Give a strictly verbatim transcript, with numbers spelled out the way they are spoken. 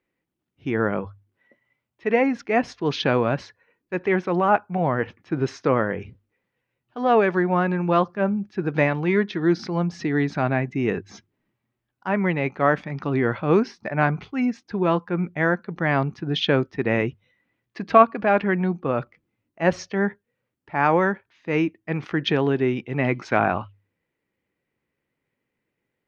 hero. Today's guest will show us that there's a lot more to the story. Hello, everyone, and welcome to the Van Leer Jerusalem series on ideas. I'm Renee Garfinkel, your host, and I'm pleased to welcome Erica Brown to the show today to talk about her new book, Esther, Power, Fate, and Fragility in Exile.